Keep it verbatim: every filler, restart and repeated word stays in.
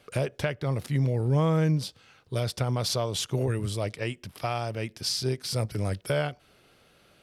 tacked on a few more runs. Last time I saw the score, it was like eight to five, eight to six, something like that.